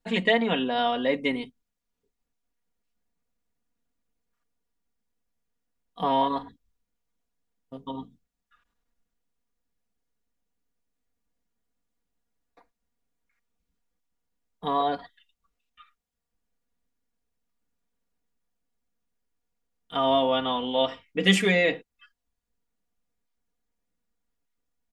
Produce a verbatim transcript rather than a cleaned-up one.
اكل تاني ولا ولا ايه الدنيا؟ اه. اه. اه. اه وانا والله بتشوي ايه؟